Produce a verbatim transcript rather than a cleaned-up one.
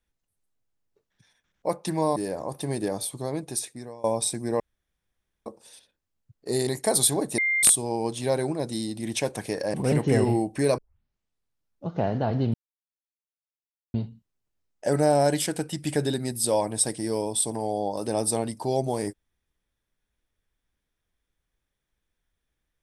Ottima idea, ottima idea, sicuramente seguirò, seguirò. E nel caso, se vuoi, ti posso girare una di, di ricetta che è un pochino Volentieri. più, più elaborata. Ok, dai, dimmi. È una ricetta tipica delle mie zone, sai che io sono della zona di Como e